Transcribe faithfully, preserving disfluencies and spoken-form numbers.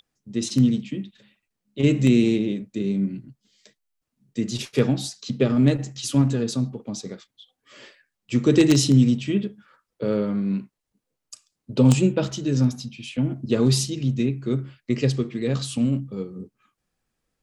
des similitudes et des, des, des différences qui permettent, qui sont intéressantes pour penser la France. Du côté des similitudes, euh, dans une partie des institutions, il y a aussi l'idée que les classes populaires sont euh,